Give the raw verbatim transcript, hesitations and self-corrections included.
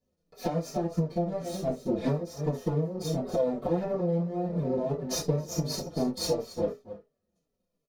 Five-star computers have enhanced performance, require greater memory and more expensive support software.